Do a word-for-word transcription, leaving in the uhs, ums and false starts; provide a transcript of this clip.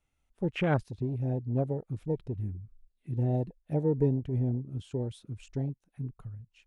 For chastity had never afflicted him. It had ever been to him a source of strength and courage.